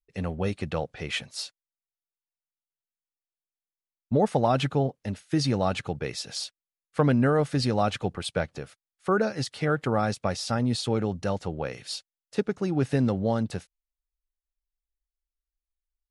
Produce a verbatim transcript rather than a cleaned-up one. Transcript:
in awake adult patients. Morphological and physiological basis. From a neurophysiological perspective, F E R D A is characterized by sinusoidal delta waves, typically within the one to